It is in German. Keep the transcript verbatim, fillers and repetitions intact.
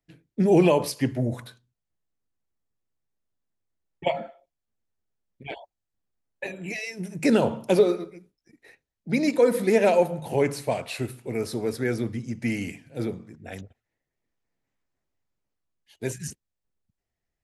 einen Urlaubs gebucht. Ja, äh, genau. Also Minigolf-Lehrer auf dem Kreuzfahrtschiff oder sowas wäre so die Idee. Also nein, das ist